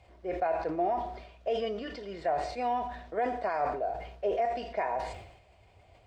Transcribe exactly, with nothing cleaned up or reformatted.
département et une utilisation rentable et efficace